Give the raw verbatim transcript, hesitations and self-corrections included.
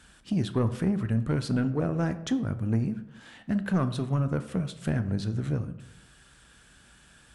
He is well favored in person and well liked too, I believe, and comes of one of the first families of the village.